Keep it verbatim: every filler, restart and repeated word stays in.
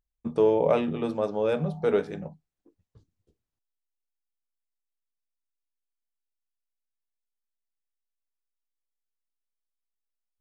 pronto a los más modernos, pero ese no.